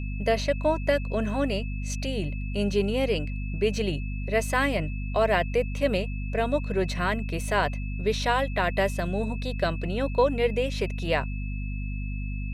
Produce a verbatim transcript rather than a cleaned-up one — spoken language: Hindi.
दशकों तक उन्होंने स्टील, इंजीनियरिंग, बिजली, रसायन और आतिथ्य में प्रमुख रुझान के साथ विशाल टाटा समूह की कंपनियों को निर्देशित किया।